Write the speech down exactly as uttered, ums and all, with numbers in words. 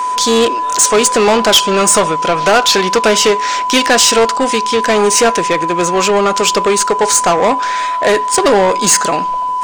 taki swoisty montaż finansowy, prawda? Czyli tutaj się kilka środków i kilka inicjatyw jak gdyby złożyło na to, że to boisko powstało. Co było iskrą?